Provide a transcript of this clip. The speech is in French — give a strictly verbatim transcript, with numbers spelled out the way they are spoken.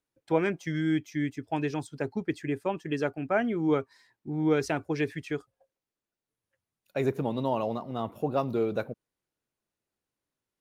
toi-même, tu tu tu prends des gens sous ta coupe et tu les formes, tu les accompagnes ou, heu, ou, heu, c'est un projet futur? Exactement. Non, non, alors on a on a un programme de d'accompagnement